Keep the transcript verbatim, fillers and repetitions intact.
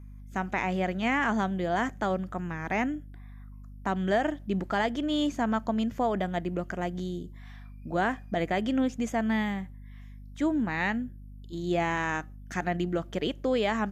Sampai akhirnya alhamdulillah tahun kemarin Tumblr dibuka lagi nih sama Kominfo, udah gak diblokir lagi. Gua balik lagi nulis di sana. Cuman ya karena diblokir itu ya